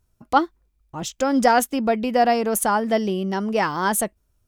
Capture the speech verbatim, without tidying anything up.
ಅಪ್ಪ, ಅಷ್ಟೊಂದ್ ಜಾಸ್ತಿ ಬಡ್ಡಿದರ ಇರೋ ಸಾಲದಲ್ಲಿ ನಮ್ಗೆ ಆಸಕ್ತಿನೇ ಇಲ್ಲ.